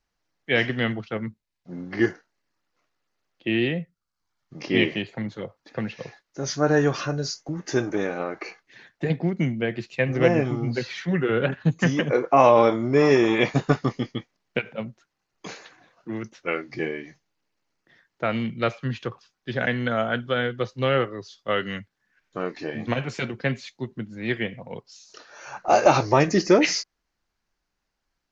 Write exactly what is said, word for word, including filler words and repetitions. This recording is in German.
Ja, gib mir einen Buchstaben. G. G. G. Nee, okay, ich komme nicht drauf. Ich komm nicht drauf. Das war der Johannes Gutenberg. Der Gutenberg, ich kenne sogar die Gutenberg-Schule. Die, oh, nee. Verdammt. Gut. Okay. Dann lass mich doch dich ein, ein, ein was Neueres fragen. Okay. Du meintest ja, du kennst dich gut mit Serien aus. Ah, meinte ich das?